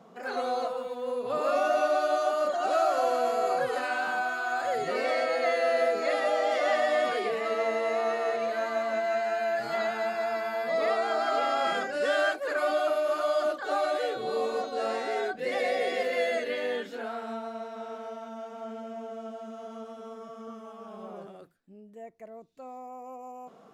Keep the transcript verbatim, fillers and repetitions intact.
Де круто